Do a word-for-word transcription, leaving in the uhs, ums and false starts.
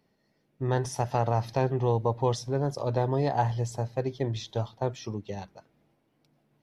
من سفر رفتن رو با پرسیدن از آدمای اهل سفری که میشناختم شروع کردم.